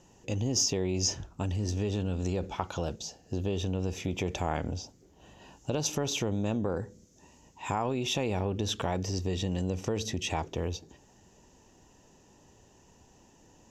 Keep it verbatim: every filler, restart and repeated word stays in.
In his series on his vision of the apocalypse, his vision of the future times, let us first remember how Yeshayahu described his vision in the first two chapters.